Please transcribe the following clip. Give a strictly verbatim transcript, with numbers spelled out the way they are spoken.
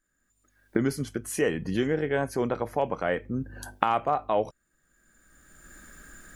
Wir müssen speziell die jüngere Generation darauf vorbereiten, aber auch